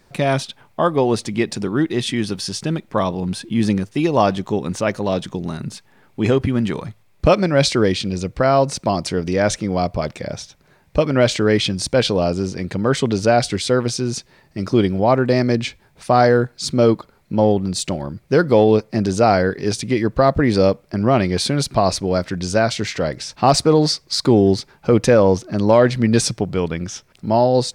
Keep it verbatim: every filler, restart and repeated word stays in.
podcast, our goal is to get to the root issues of systemic problems using a theological and psychological lens. We hope you enjoy. Putman Restoration is a proud sponsor of the Asking Why podcast. Putman Restoration specializes in commercial disaster services, including water damage, fire, smoke, mold, and storm. Their goal and desire is to get your properties up and running as soon as possible after disaster strikes. Hospitals, schools, hotels, and large municipal buildings, malls,